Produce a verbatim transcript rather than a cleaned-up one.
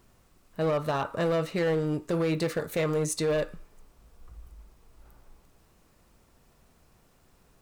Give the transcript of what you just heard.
I love that. I love hearing the way different families do it.